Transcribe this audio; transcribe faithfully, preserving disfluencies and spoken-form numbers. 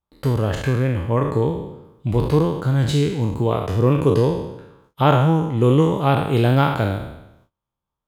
ᱛᱚ ᱨᱟᱥᱴᱨᱚ ᱨᱮᱱ ᱦᱚᱲ ᱠᱚ ᱵᱚᱛᱚᱨᱚᱜ ᱠᱟᱱᱟ ᱡᱮ ᱩᱱᱠᱩᱣᱟᱜ ᱫᱷᱚᱨᱚᱱ ᱠᱚᱫᱚ ᱟᱨᱦᱚᱸ ᱞᱚᱞᱚ ᱟᱨ ᱮᱞᱟᱝᱼᱟᱜ ᱠᱟᱱᱟ ᱾